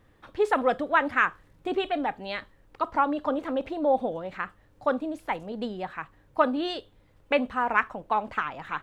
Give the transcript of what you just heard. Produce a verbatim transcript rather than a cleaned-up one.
พี่สำรวจทุกวันค่ะที่พี่เป็นแบบนี้ก็เพราะมีคนที่ทำให้พี่โมโหไงคะคนที่นิสัยไม่ดีอะค่ะคนที่เป็นภาระของกองถ่ายอะค่ะ